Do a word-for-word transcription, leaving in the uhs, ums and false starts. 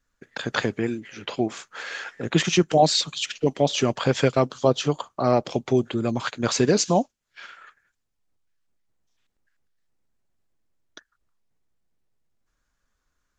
Très très belle, je trouve. Euh, Qu'est-ce que tu penses? Qu'est-ce que tu en penses? Tu as une préférable voiture à propos de la marque Mercedes, non?